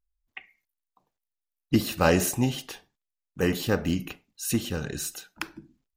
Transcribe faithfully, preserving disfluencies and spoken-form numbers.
Ich weiß nicht, welcher Weg sicher ist.